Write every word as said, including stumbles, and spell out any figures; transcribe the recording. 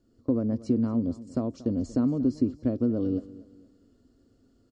Njihova nacionalnost saopšteno je samo da su ih pregledali